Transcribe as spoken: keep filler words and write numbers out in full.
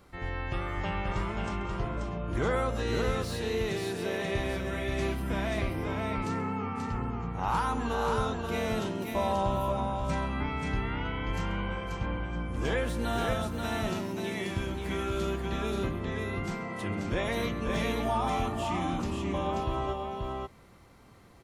Girl, this is everything I'm looking for. There's nothing you could do to make me want you more.